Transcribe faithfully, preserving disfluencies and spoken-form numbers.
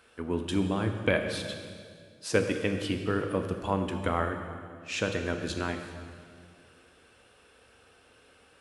I will do my best, said the innkeeper of the Pont du Gard, shutting up his knife.